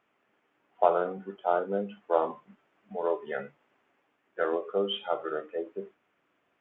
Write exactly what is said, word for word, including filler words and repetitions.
Following retirement from Moravian, the Rocos have relocated